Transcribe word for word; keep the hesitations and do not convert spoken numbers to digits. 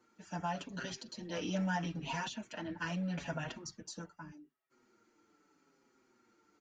Die Verwaltung richtete in der ehemaligen Herrschaft einen eigenen Verwaltungsbezirk ein.